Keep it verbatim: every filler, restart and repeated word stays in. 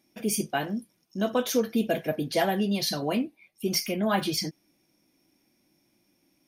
Un participant no pot sortir per trepitjar la línia següent fins que no hagi sentit